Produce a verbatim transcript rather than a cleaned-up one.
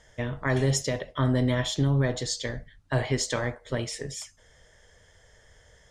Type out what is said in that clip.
are listed on the National Register of Historic Places.